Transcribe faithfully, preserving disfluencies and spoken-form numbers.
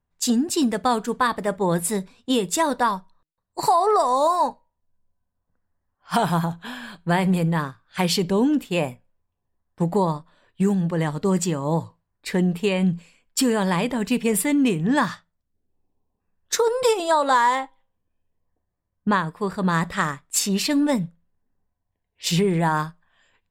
紧紧地抱住爸爸的脖子，也叫道：好冷！哈哈哈，外面呢还是冬天，不过用不了多久，春天就要来到这片森林了。春天要来？马库和玛塔齐声问。是啊，